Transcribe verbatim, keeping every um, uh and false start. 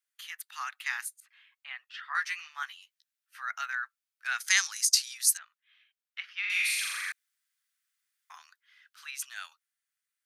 kids' podcasts and charging money for other uh, families to use them. If you use story wrong, please know